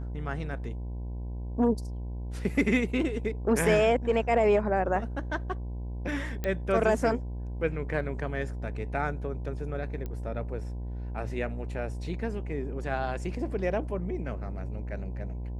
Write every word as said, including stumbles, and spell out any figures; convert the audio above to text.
Imagínate. Uy, usted tiene cara de viejo, la verdad. Entonces, por razón. Pues nunca, nunca me destaqué tanto. Entonces no era que le gustara, pues, hacía muchas chicas o que, o sea, así que se pelearan por mí. No, jamás, nunca, nunca, nunca.